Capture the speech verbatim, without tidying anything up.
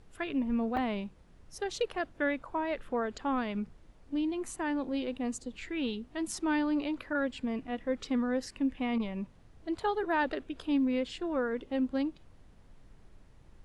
frighten him away, so she kept very quiet for a time, leaning silently against a tree and smiling encouragement at her timorous companion, until the rabbit became reassured and blinked